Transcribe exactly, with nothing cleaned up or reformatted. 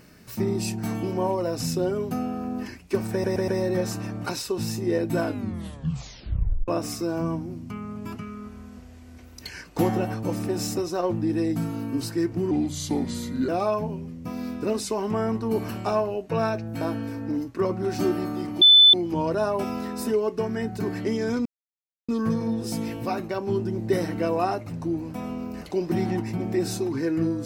Fiz uma oração que oferece à sociedade contra ofensas ao direito nos quebrou social, transformando a oblata um impróprio jurídico moral, seu odômetro em ano-luz, vagamundo intergaláctico, com brilho intenso reluz.